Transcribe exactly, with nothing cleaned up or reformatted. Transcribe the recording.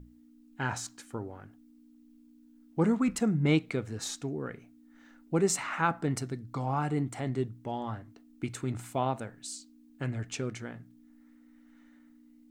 asked for one. What are we to make of this story? What has happened to the God-intended bond between fathers and their children?